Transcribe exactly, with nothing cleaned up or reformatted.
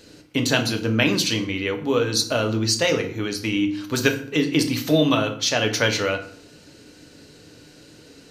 in terms of the mainstream media, was uh, Louis Staley, who is the was the is, is the former Shadow Treasurer